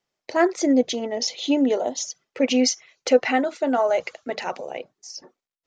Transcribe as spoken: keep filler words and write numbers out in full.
Plants in the genus "Humulus" produce terpenophenolic metabolites.